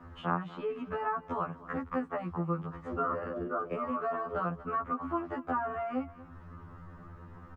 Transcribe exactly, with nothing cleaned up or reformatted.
Și eliberator. Cred că ăsta e cuvântul. Eliberator. Mi-a plăcut foarte tare